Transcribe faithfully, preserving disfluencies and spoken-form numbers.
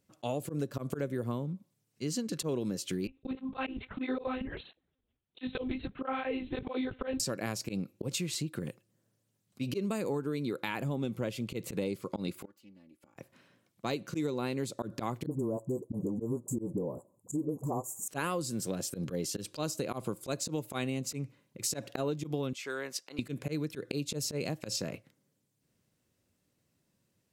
all from the comfort of your home, isn't a total mystery. With light, clear liners. Just don't be surprised if all your friends start asking, what's your secret? Begin by ordering your at-home impression kit today for only fourteen ninety-five. Bite clear liners are doctor-directed and delivered to your door. Treatment costs thousands less than braces, plus they offer flexible financing, accept eligible insurance, and you can pay with your H S A F S A.